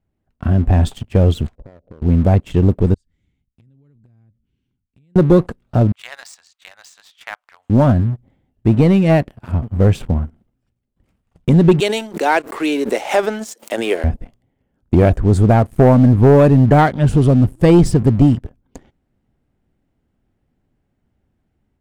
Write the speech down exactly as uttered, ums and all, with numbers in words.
I'm Pastor Joseph Parker. We invite you to look with us in the Word of God, in the book of Genesis, Genesis chapter one, beginning at uh, verse one. In the beginning, God created the heavens and the earth. The earth was without form and void, and darkness was on the face of the deep.